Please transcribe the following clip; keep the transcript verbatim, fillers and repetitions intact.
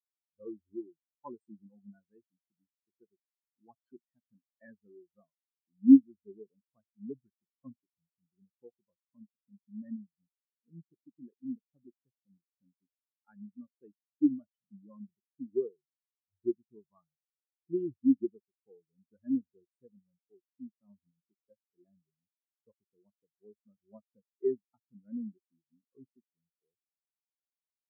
those rules, policies, and organizations to be specific, what should happen as a result. It uses the word and quite deliberately consequence. And we're going to talk about consequence management, in particular in the public sector in this country. I need not say too much beyond the two words, digital violence. Please do give us a call in Johannesburg seven one four two thousand six. That's the landing. Drop us a WhatsApp voice note. WhatsApp is up and running this evening. oh six one four